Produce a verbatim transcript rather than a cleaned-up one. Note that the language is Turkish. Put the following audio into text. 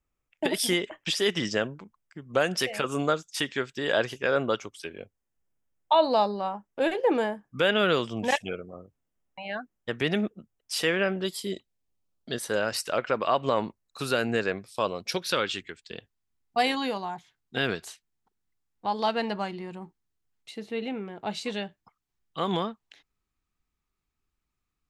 Peki bir şey diyeceğim. Bu- Bence Şey. kadınlar çiğ köfteyi erkeklerden daha çok seviyor. Allah Allah. Öyle mi? Ben öyle olduğunu Ne düşünüyorum abi. ya? Ya benim çevremdeki mesela işte akraba, ablam, kuzenlerim falan çok sever çiğ köfteyi. Bayılıyorlar. Evet. Vallahi ben de bayılıyorum. Bir şey söyleyeyim mi? Aşırı. Ama